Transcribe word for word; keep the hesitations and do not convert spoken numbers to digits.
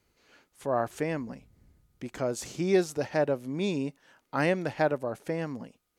for our family, because he is the head of me. I am the head of our family.